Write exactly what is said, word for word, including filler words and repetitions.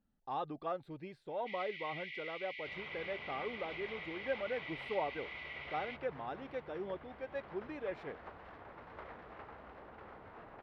આ દુકાન સુધી સો માઈલ વાહન ચલાવ્યા પછી તેને તાળું લાગેલું જોઈને મને ગુસ્સો આવ્યો, કારણ કે માલિકે કહ્યું હતું કે તે ખુલ્લી રહેશે.